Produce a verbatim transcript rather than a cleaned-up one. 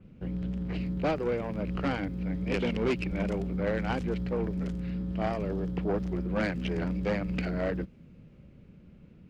By the way, on that crime thing, they've been leaking that over there, and I just told them to file a report with Ramsey. I'm damn tired of